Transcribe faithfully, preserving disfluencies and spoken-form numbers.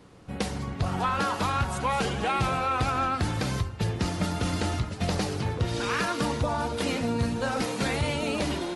While our hearts were young, I'm walking in the rain.